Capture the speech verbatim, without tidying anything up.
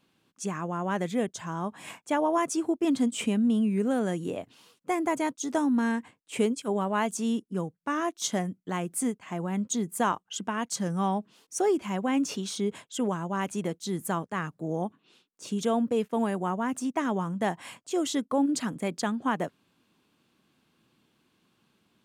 夹娃娃的热潮，夹娃娃几乎变成全民娱乐了耶。但大家知道吗？全球娃娃机有八成来自台湾制造，是八成哦。所以台湾其实是娃娃机的制造大国。其中被封为娃娃机大王的，就是工厂在彰化的